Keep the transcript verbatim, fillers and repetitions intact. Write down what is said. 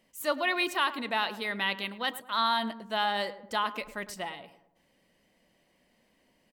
So what are we talking about here, Megan? What's on the docket for today?